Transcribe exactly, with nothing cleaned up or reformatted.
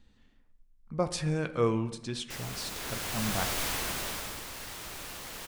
But her old distrust had come back.